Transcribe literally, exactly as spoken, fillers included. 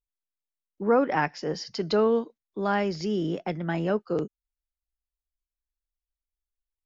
Road access to Dolisie and Mayoko